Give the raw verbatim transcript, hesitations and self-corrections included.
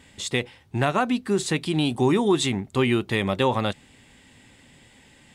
して長引く咳にご用心というテーマでお話